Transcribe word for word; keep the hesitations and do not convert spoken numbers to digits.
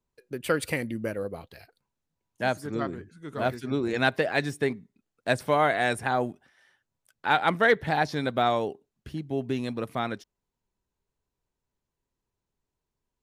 the church can do better about that. Absolutely, absolutely. And I think I just think as far as how I, I'm very passionate about people being able to find a